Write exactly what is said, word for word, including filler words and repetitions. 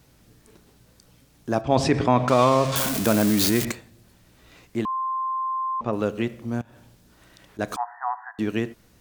La pensée prend corps dans la musique et la par le rythme, la conscience du rythme